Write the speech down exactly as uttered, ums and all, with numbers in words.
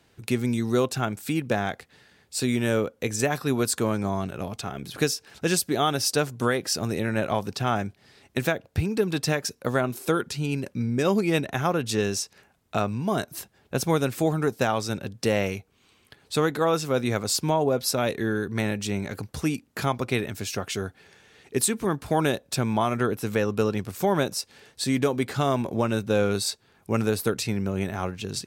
giving you real-time feedback so you know exactly what's going on at all times. Because let's just be honest, stuff breaks on the internet all the time. In fact, Pingdom detects around thirteen million outages a month. That's more than four hundred thousand a day. So regardless of whether you have a small website or managing a complete complicated infrastructure, it's super important to monitor its availability and performance so you don't become one of those one of those thirteen million outages.